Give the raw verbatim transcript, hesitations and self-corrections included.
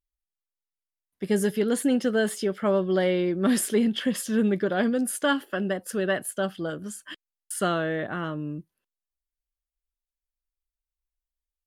Because if you're listening to this, you're probably mostly interested in the Good Omens stuff, and that's where that stuff lives. So, um,